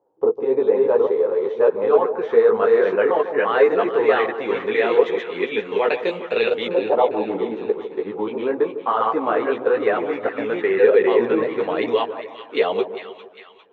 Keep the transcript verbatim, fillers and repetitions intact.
പ്രത്യേക Lekha share New York share മത്സരങ്ങൾ ആയിരത്തി തൊള്ളായിരത്തി ഒന്നിലെ ഓസ്ട്രേലിയയിൽ വടക്കൻ ഇംഗ്ലണ്ടിൽ ആദ്യമായി എന്ന പേര് എന്നേക്കുമായി